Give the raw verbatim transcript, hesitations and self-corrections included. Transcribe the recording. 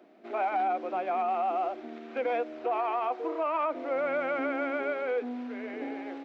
Хлебная звезда прожить.